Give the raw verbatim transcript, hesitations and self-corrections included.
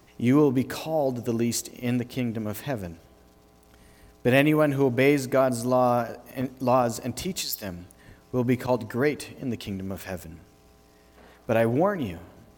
You will be called the least in the kingdom of heaven. But anyone who obeys God's law and laws and teaches them will be called great in the kingdom of heaven. But I warn you